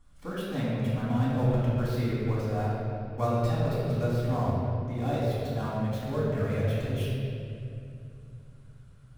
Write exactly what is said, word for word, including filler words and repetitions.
First thing which my mind opened to perceive was that, while the tempest was thus strong, the ice was now in extraordinary agitation.